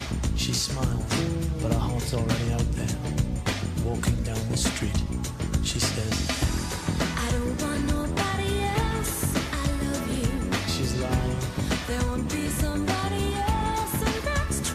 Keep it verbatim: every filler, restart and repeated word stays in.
She smiled, but her heart's already out there. Walking down the street, she says, I don't want nobody else, I love you. She's lying. There won't be somebody else.